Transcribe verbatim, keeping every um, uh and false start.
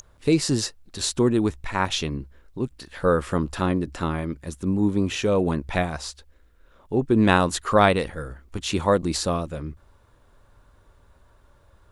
Faces, distorted with passion, looked at her from time to time as the moving show went past. Open mouths cried at her, but she hardly saw them.